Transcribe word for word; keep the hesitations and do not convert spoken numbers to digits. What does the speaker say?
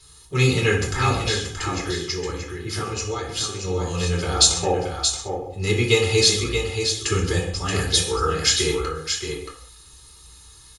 When he entered the palace, to his great joy, he found his wife sitting alone in a vast hall, and they began hastily to invent plans for her escape.